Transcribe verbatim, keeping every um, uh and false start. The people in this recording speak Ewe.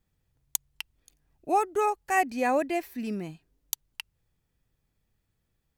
Woɖo kaɖiawo ɖe fli me.